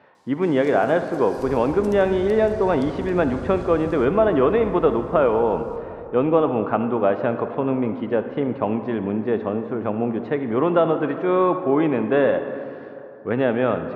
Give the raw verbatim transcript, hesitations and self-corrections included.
이분 이야기를 안 할 수가 없고, 지금 언급량이 일 년 동안 이십일만 육천 건인데 웬만한 연예인보다 높아요. 연관어 보면 감독, 아시안컵, 손흥민, 기자, 팀, 경질, 문제, 전술, 정몽주, 책임 이런 단어들이 쭉 보이는데, 왜냐하면